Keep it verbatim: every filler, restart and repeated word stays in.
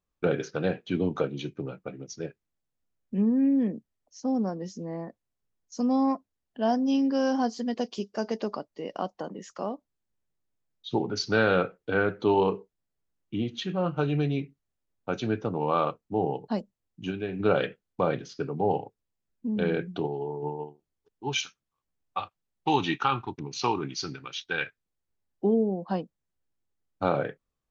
ぐらいですかね。じゅうごふんからにじゅっぷんがかかりますね。うーん、そうなんですね。その、ランニング始めたきっかけとかってあったんですか？そうですね。えっと、一番初めに始めたのは、もはい。うじゅうねんぐらい前ですけども、えっうん。と、どうしたあ、当時韓国のソウルに住んでまして、おー、はい。はい。